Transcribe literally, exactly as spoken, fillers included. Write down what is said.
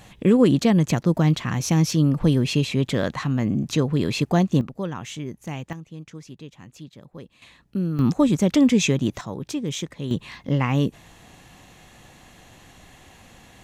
如果以这样的角度观察，相信会有些学者他们就会有些观点。不过老师在当天出席这场记者会，嗯，或许在政治学里头，这个是可以来